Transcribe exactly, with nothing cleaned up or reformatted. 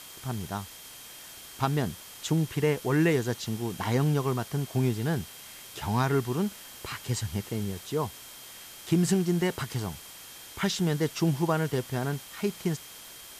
합니다. 반면 중필의 원래 여자친구 나영 역을 맡은 공효진은 경아를 부른 박혜성의 팬이었죠. 김승진 대 박혜성, 팔십 년대 중후반을 대표하는 하이틴